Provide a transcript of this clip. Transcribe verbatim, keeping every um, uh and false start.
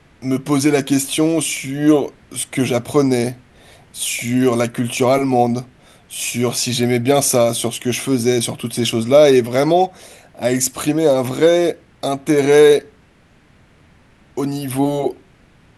me poser la question sur ce que j'apprenais, sur la culture allemande, sur si j'aimais bien ça, sur ce que je faisais, sur toutes ces choses-là, et vraiment à exprimer un vrai intérêt au niveau